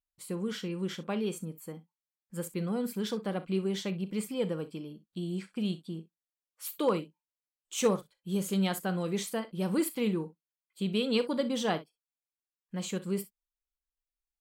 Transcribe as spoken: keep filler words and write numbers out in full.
все выше и выше по лестнице. За спиной он слышал торопливые шаги преследователей и их крики. «Стой! Черт! Если не остановишься, я выстрелю! Тебе некуда бежать!» Насчет выс...